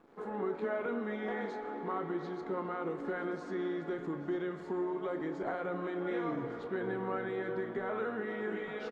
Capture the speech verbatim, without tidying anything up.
From academies, my bitches come out of fantasies. They forbidden fruit like it's Adam and Eve. Spending money at the gallery.